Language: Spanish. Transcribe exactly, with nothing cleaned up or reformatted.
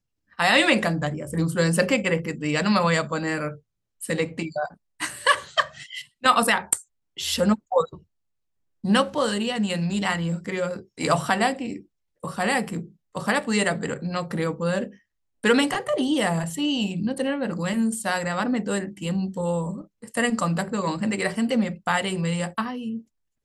A mí me encantaría ser influencer. ¿Qué crees que te diga? No me voy a poner selectiva. No, o sea, yo no puedo. No podría ni en mil años, creo. Y ojalá que, ojalá que, ojalá pudiera, pero no creo poder. Pero me encantaría, sí, no tener vergüenza, grabarme todo el tiempo, estar en contacto con gente, que la gente me pare y me diga, ay.